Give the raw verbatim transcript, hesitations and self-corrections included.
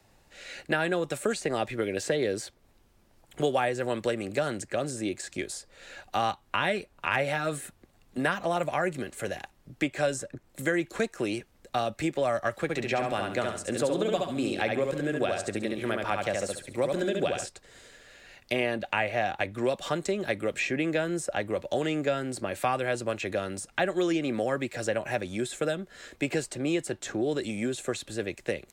Now, I know what the first thing a lot of people are going to say is, well, why is everyone blaming guns? Guns is the excuse. Uh, I I have not a lot of argument for that, because very quickly, Uh, people are, are quick, quick to, to jump, jump on, on guns. guns. And, and so, so a little bit about me. I grew up in the Midwest. If you didn't hear my podcast, that's I grew up in the Midwest. And I had I grew up hunting. I grew up shooting guns. I grew up owning guns. My father has a bunch of guns. I don't really anymore because I don't have a use for them. Because to me, it's a tool that you use for a specific thing.